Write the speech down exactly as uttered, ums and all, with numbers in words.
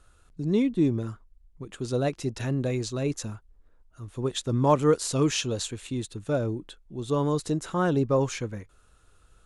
The new Duma, which was elected ten days later, and for which the moderate socialists refused to vote, was almost entirely Bolshevik.